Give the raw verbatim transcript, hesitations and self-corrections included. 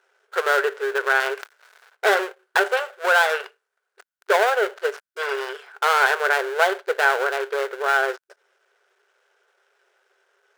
promoted through the ranks. And I think what I started to see, uh, and what I liked about what I did was